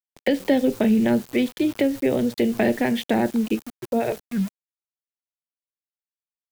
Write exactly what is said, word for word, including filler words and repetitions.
ist darüber hinaus wichtig, dass wir uns den Balkanstaaten gegenüber öffnen.